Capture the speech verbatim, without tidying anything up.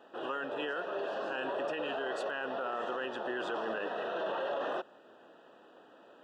learned here and continue to expand uh, the range of beers that we make.